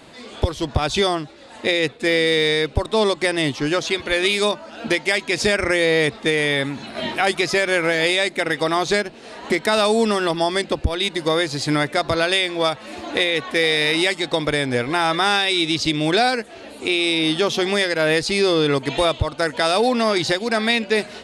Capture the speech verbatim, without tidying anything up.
por su pasión, este, por todo lo que han hecho. Yo siempre digo de que hay que ser, este, hay que ser, hay que reconocer que cada uno en los momentos políticos a veces se nos escapa la lengua, este, y hay que comprender, nada más, y disimular. Y yo soy muy agradecido de lo que puede aportar cada uno y seguramente